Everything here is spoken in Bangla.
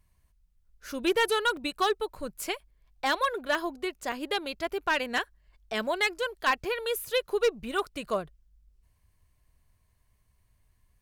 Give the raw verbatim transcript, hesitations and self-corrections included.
সুবিধাজনক বিকল্প খুঁজছে এমন গ্রাহকদের চাহিদা মেটাতে পারে না এমন একজন কাঠের মিস্ত্রি খুবই বিরক্তিকর।